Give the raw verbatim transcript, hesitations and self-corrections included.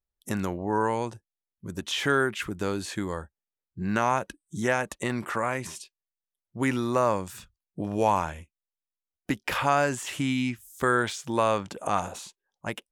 in the world, with the church, with those who are not yet in Christ. We love. Why? Because he first loved us. Like